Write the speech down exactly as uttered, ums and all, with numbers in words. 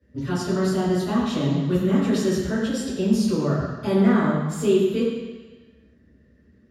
Customer satisfaction with mattresses purchased in-store. And now, save fifty